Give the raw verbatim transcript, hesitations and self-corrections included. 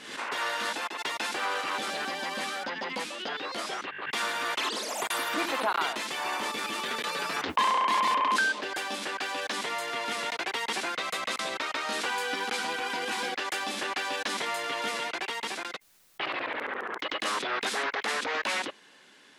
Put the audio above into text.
Pizza time.